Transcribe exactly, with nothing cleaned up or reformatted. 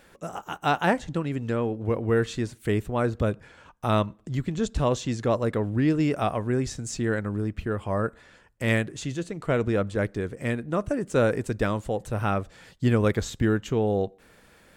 I, I actually don't even know wh- where she is faith-wise, but um, you can just tell she's got like a really, uh, a really sincere and a really pure heart. And she's just incredibly objective. And not that it's a, it's a downfall to have, you know, like a spiritual